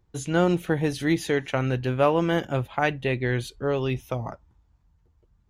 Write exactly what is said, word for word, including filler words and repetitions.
He is known for his research on the development of Heidegger's early thought.